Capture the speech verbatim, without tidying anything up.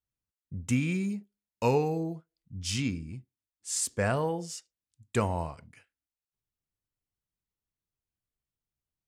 D O G spells dog.